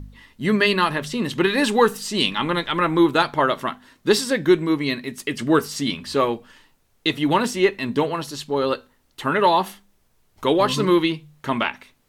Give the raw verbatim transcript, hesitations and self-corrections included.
You may not have seen this, but it is worth seeing. I'm gonna I'm gonna move that part up front. This is a good movie, and it's it's worth seeing. So if you want to see it and don't want us to spoil it, turn it off, go watch mm-hmm. the movie, come back.